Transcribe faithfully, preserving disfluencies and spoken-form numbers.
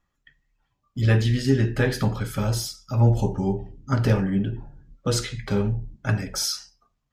Il a divisé les textes en préfaces, avant-propos, interludes, post-scriptum, annexes.